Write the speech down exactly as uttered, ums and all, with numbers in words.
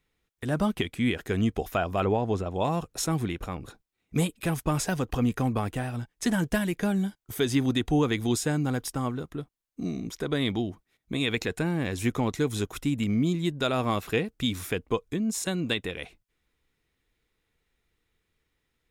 La Banque Q est reconnue pour faire valoir vos avoirs sans vous les prendre. Mais quand vous pensez à votre premier compte bancaire, tu sais, dans le temps à l'école, là, vous faisiez vos dépôts avec vos scènes dans la petite enveloppe. Là. Hum, c'était bien beau. Mais avec le temps, ce vieux compte-là vous a coûté des milliers de dollars en frais, puis vous ne faites pas une scène d'intérêt.